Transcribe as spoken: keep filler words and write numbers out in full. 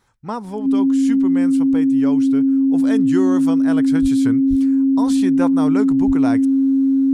Maar bijvoorbeeld ook Supermens van Peter Joosten of Endure van Alex Hutchinson. Als je dat nou leuke boeken lijkt